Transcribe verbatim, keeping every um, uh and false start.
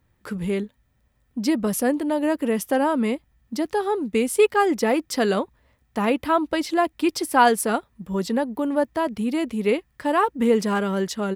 दुख भेल जे बसन्त नगरक रेस्तराँमे जतय हम बेसीकाल जाइत छलहुँ ताहि ठाम पछिला किछु सालसँ भोजनक गुणवत्ता धीरे धीरे खराब भेल जा रहल छल।